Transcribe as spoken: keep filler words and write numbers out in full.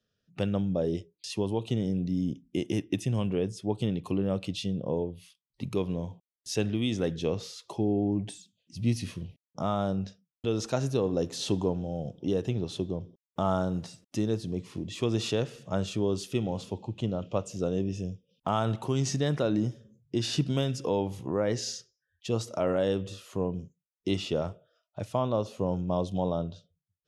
Penambaye. She was working in the eighteen hundreds, working in the colonial kitchen of the governor. Saint Louis is like just cold. It's beautiful. And there was a scarcity of like sorghum or, yeah, I think it was sorghum. And they needed to make food. She was a chef and she was famous for cooking at parties and everything. And coincidentally, a shipment of rice just arrived from Asia. I found out from Miles Morland.